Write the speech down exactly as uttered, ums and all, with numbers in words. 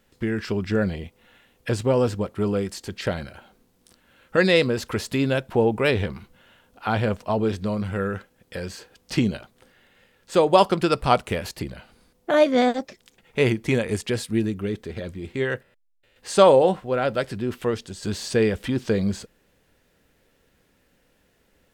spiritual journey, as well as what relates to China. Her name is Christina Kuo Graham. I have always known her as Tina. So welcome to the podcast, Tina. Hi, Vic. Hey, Tina, it's just really great to have you here. So what I'd like to do first is just say a few things.